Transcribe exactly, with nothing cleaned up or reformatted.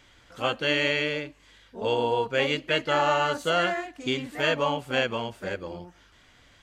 Crottez au pays de Pétasse, qu'il fait bon, fait bon, fait bon.